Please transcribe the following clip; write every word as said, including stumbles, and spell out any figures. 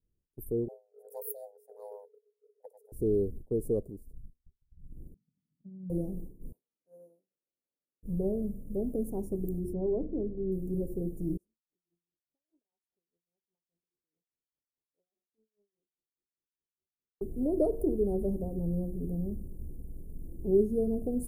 que foi um desafio você conheceu a Cristo? Olha, bom, bom pensar sobre isso, né? Eu gosto de, de refletir. Mudou tudo, na verdade, na minha vida, né? Hoje eu não consigo